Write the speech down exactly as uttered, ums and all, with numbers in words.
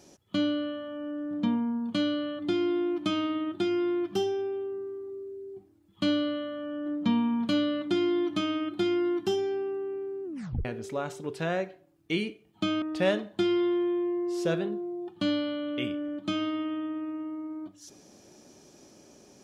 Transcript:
And this last little tag, eight, ten, seven, eight.